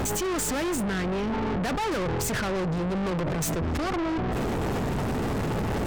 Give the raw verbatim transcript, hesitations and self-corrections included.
Стил свои знания, добавил к психологии немного простых формул